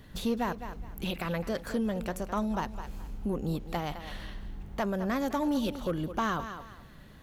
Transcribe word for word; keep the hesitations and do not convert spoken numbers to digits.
ที่แบบเหตุการณ์นั้นเกิดขึ้นมันก็จะต้องแบบหงุดหงิดแต่แต่มันน่าจะต้องมีเหตุผลหรือเปล่า